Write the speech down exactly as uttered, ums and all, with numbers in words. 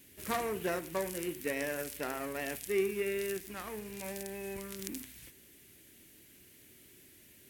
'cause upon his death our last day is no more.